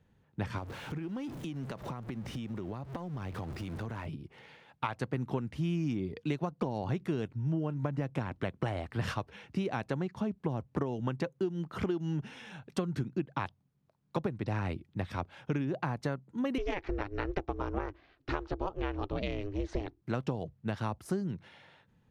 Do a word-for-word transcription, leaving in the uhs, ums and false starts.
นะครับหรือไม่อินกับความเป็นทีมหรือว่าเป้าหมายของทีมเท่าไหร่อาจจะเป็นคนที่เรียกว่าก่อให้เกิดมวลบรรยากาศแปลกๆนะครับที่อาจจะไม่ค่อยปลอดโปร่งมันจะอึมครึมจนถึงอึดอัดก็เป็นไปได้นะครับหรืออาจจะไม่ได้แย่ขนาดนั้นแต่ประมาณว่าทำเฉพาะงานของตัวเองให้เสร็จแล้วจบนะครับซึ่ง